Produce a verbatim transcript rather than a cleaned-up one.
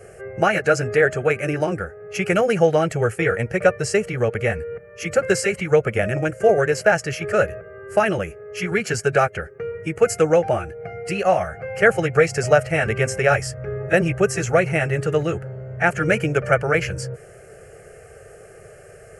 Maya doesn't dare to wait any longer. She can only hold on to her fear and pick up the safety rope again. She took the safety rope again and went forward as fast as she could. Finally, she reaches the doctor. He puts the rope on. Doctor carefully braced his left hand against the ice. Then he puts his right hand into the loop. After making the preparations,